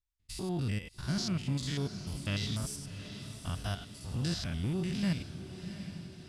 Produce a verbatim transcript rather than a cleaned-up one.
そうで感謝の気持ちをお伝えします。また、ここでしか言うできない